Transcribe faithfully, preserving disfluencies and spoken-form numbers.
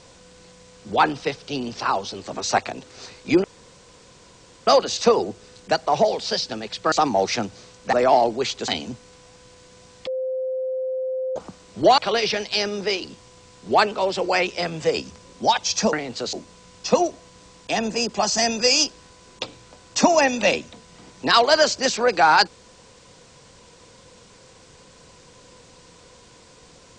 one fifteen thousandth of a second. You notice, too, that the whole system experiences some motion that they all wish to see. One collision M V. One goes away M V. Watch two. Two. M V plus M V. Two M V. Now let us disregard